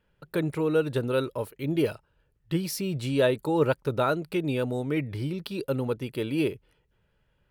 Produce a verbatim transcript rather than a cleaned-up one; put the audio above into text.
controller general of India DCGI को रक्तदान के नियमों में ढील की अनुमति के लिए